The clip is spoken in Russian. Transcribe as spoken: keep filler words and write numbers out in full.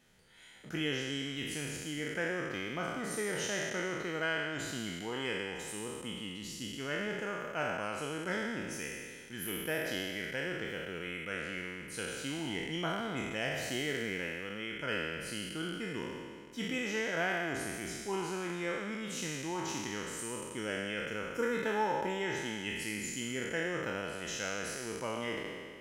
Прежде медицинские вертолеты могли совершать полеты в радиусе не более двухсот пятидесяти километров от базовой больницы. В результате вертолеты, которые базируются в Сеуле, не могли летать в северные районы провинции Кёнgjidо. Теперь же радиус их использования увеличен до четырёхсот километров. Кроме того, прежним медицинским вертолетам разрешалось выполнять